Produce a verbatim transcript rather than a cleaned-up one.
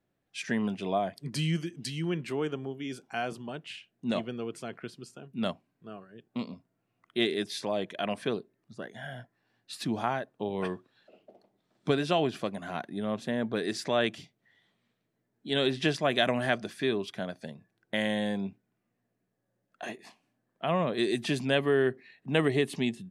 stream in July. Do you do you enjoy the movies as much? No. Even though it's not Christmas time? No. No, right? Mm-mm. It, it's like, I don't feel it. It's like, ah, it's too hot or... But it's always fucking hot, you know what I'm saying? But it's like, you know, it's just like I don't have the feels kind of thing. And I I don't know. It, it just never never hits me to,